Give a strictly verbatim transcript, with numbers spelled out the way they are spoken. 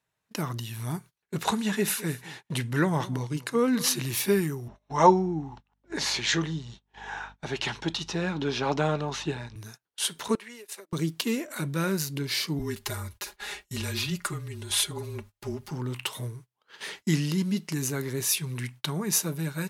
tardive. Hein. Le premier effet du blanc arboricole, c'est l'effet « Waouh, c'est joli !» avec un petit air de jardin à l'ancienne. Ce produit est fabriqué à base de chaux éteintes. Il agit comme une seconde peau pour le tronc. Il limite les agressions du temps et s'avère être